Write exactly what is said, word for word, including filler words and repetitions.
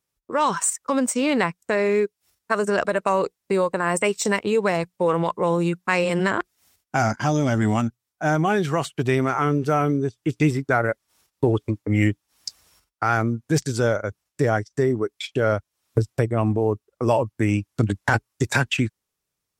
Ross, coming to you next. So tell us a little bit about the organisation that you work for and what role you play in that. Uh, hello, everyone. Uh, my name is Ross Padima, and I'm the Strategic Director of Sporting Community. Um, this is a, a C I C which uh, has taken on board a lot of the sort of detached